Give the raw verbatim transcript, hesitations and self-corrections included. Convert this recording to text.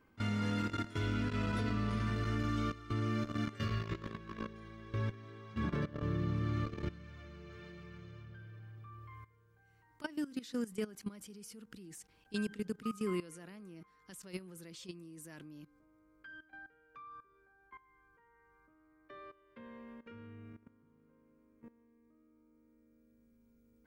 Павел решил сделать матери сюрприз и не предупредил ее заранее о своем возвращении из армии.